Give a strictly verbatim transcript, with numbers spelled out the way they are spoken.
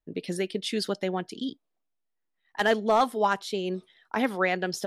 because they could choose what they want to eat. And I love watching, I have random stuff